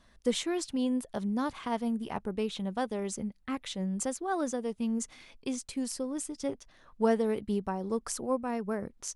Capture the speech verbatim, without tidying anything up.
the surest means of not having the approbation of others in actions as well as other things is to solicit it, whether it be by looks or by words.